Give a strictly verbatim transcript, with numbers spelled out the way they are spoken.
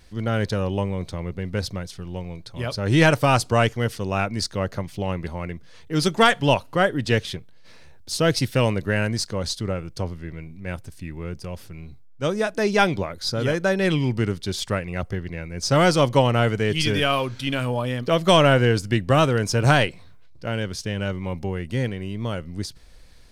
We've known each other a long, long time. We've been best mates for a long, long time. Yep. So he had a fast break and went for the lap, and this guy come flying behind him. It was a great block, great rejection. Stokesy fell on the ground, and this guy stood over the top of him and mouthed a few words off. And they're, yeah, they're young blokes, so yep. they, they need a little bit of just straightening up every now and then. So as I've gone over there, you to, did the old, do you know who I am? I've gone over there as the big brother and said, "Hey, don't ever stand over my boy again." And he might have whispered,